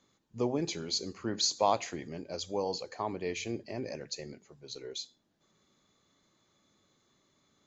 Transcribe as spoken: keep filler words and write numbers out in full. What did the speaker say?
The Winters improved spa treatment as well as accommodation and entertainment for visitors.